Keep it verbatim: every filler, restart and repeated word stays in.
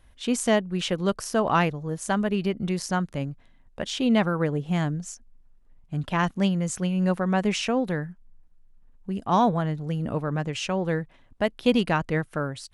She said we should look so idle if somebody didn't do something, but she never really hems. And Kathleen is leaning over Mother's shoulder. We all wanted to lean over Mother's shoulder, but Kitty got there first.